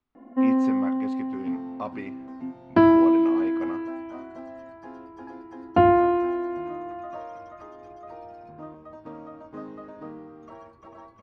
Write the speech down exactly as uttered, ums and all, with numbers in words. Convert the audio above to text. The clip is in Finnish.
Itse mä keskityin abi-vuoden aikana